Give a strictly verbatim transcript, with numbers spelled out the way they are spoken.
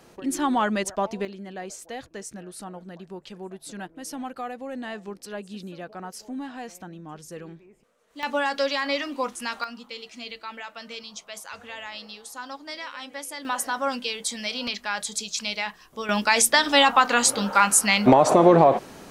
Ինձ համար մեծ պատիվ է լինել այստեղ, տեսնել ուսանողների ոգևորությունը։ Մեզ համար կարևոր է նաև, որ ծրագիրն իրականացվում է Հայաստանի մարզերում։ Լաբորատորիաներում գործնական գիտելիքները կամրապնդեն ինչպես ագրարայինի ուսանողները, այնպես էլ մասնավոր ընկերությունների ներկայացուցիչները, որոնք այստեղ վերապատրաստում կանցնեն։ Մասնավոր